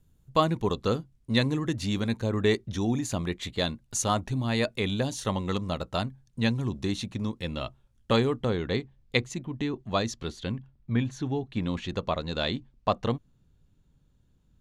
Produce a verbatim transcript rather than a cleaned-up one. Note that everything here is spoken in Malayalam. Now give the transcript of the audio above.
പാനപ്പുറത്ത് ഞങ്ങളുടെ ജീവനക്കാരുടെ ജോലി സംരക്ഷിക്കാൻ സാധ്യമായ എല്ലാ ശ്രമങ്ങളും നടത്താൻ ഞങ്ങൾ ഉദ്ദേശിക്കുന്നു എന്ന് ടൊയോട്ടയുടെ executive vice president Mitsuo Kinoshita പറഞ്ഞതായി പത്രം